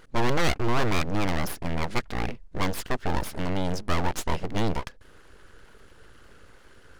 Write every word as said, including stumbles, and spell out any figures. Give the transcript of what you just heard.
We were not more magnanimous in their victory, more scrupulous in the means by which they had gained it.